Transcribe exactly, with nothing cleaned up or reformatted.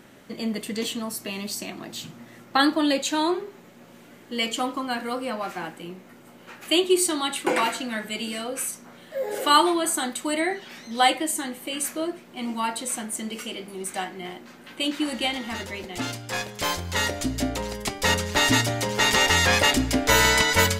in the traditional Spanish sandwich. Pan con lechon, lechon con arroz y aguacate. Thank you so much for watching our videos. Follow us on Twitter, like us on Facebook, and watch us on syndicated news dot net. Thank you again and have a great night.